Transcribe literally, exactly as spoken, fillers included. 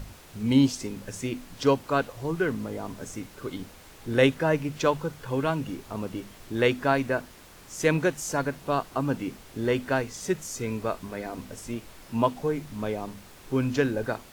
ꯃꯤꯁꯤꯡ ꯑꯁꯤ job card holder ꯃꯌꯥꯝ ꯑꯁꯤ ꯊꯣꯛꯏ꯫ ꯂꯩꯀꯥꯏꯒꯤ ꯆꯥꯎꯈꯠ ꯊꯧꯔꯥꯡꯒꯤ ꯑꯃꯗꯤ ꯂꯩꯀꯥꯏꯗ ꯁꯦꯝꯒꯠ ꯁꯥꯒꯠꯄ ꯑꯃꯗꯤ ꯂꯩꯀꯥꯏ ꯁꯤꯠ ꯁꯦꯡꯕ ꯃꯌꯥꯝ ꯑꯁꯤ ꯃꯈꯣꯏ ꯃꯌꯥꯝ ꯄꯨꯟꯖꯜꯂꯒ